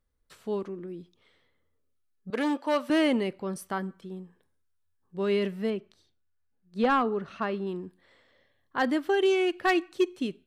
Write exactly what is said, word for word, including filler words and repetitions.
forului. Brâncovene, Constantin, boier vechi, gheaur hain, adevăr e că ai chitit